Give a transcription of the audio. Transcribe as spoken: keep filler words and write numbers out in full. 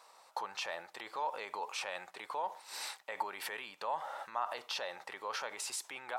concentrico, egocentrico, egoriferito, ma eccentrico, cioè che si spinga